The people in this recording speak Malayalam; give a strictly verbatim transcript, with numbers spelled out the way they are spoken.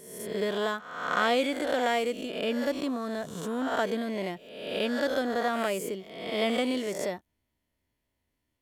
ബിർള ആയിരത്തി തൊള്ളായിരത്തി എൺപത്തി മൂന്ന് ജൂൺ പതിനൊന്നിന് എൺപത്തൊൻപതാം വയസ്സിൽ ലണ്ടനിൽ വെച്ച്